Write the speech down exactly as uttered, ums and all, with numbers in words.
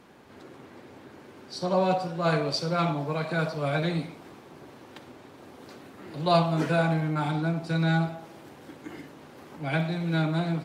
صلوات الله وسلامه وبركاته عليه. اللهم انفعنا بما علمتنا وعلمنا ما ينفعنا